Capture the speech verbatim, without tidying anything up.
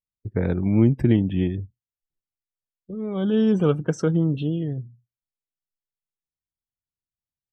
Cara, muito lindinha. Hum, olha isso, ela fica sorrindinha.